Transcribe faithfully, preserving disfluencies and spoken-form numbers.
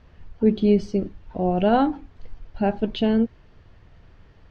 reducing odor, pathogens,